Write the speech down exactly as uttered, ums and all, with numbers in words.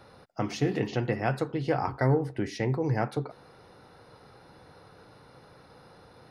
Am Schild entstand der herzogliche Ackerhof durch Schenkung Herzog